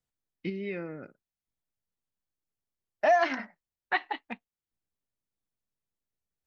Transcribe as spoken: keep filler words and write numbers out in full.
Et euh,